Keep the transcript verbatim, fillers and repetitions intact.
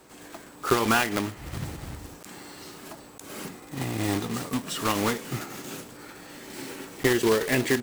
Cro-Magnon. And, oops, wrong way. Here's where it entered